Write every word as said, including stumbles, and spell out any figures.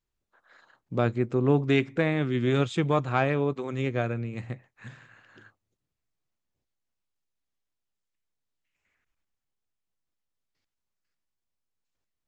बाकी तो लोग देखते हैं, व्यूअरशिप बहुत हाई है, वो धोनी के कारण ही है।